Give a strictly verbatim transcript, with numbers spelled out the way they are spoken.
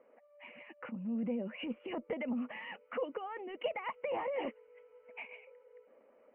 この腕をへし折ってでもここを抜け出してやる。